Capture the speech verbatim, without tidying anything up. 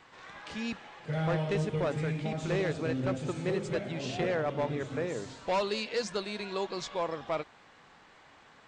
key participants or key players when it comes to minutes that you share among your players. Paulie is the leading local scorer para